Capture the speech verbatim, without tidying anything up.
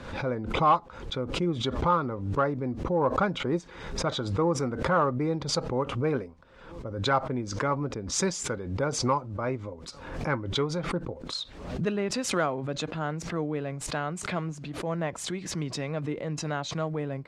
Helen Clark to accuse Japan of bribing poorer countries, such as those in the Caribbean, to support whaling. But the Japanese government insists that it does not buy votes. Emma Joseph reports. The latest row over Japan's pro-whaling stance comes before next week's meeting of the International Whaling